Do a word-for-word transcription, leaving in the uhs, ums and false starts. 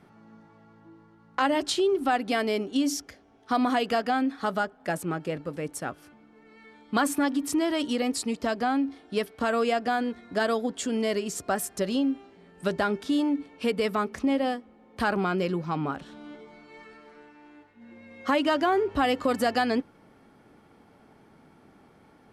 Առաջին վարգյանեն իսկ համահայկական հավաք կազմակերպվեցավ։ Մասնագետները իրենց նյութական և փարոյական կարողությունները իսպաս դրին վտանգին հետևանքները թարմանելու համար։ Հայկական բարեգործական